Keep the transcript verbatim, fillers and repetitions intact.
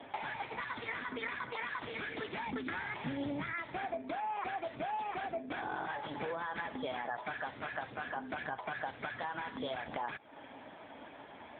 Empurra na tcheca, saca, saca, saca, saca, saca, saca na tcheca.